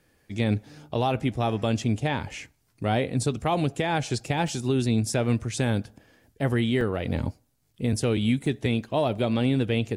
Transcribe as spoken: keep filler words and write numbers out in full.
Again, a lot of people have a bunch in cash, right? And so the problem with cash is cash is losing seven percent every year right now. And so you could think, oh, I've got money in the bank at